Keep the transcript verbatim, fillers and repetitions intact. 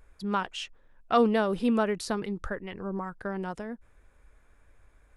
much. Oh no, he muttered some impertinent remark or another.